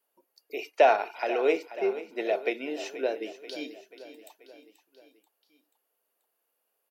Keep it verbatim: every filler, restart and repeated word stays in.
Está al oeste de la península de Kii.